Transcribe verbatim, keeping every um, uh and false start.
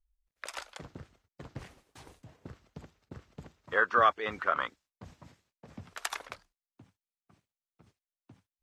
Airdrop incoming.